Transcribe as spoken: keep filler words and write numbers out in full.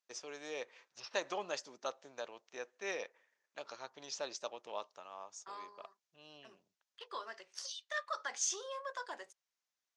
で、それで、実際どんな人歌ってんだろうってやって、なんか確認したりしたことはあったな、そういえば。ああ。うでも、ん。結構なんか聞いたことなんか シーエム とかで